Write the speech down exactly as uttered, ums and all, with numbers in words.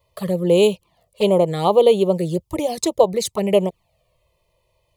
கடவுளே, என்னோட நாவலை இவங்க எப்படியாச்சும் பப்ளிஷ் பண்ணிடணும்.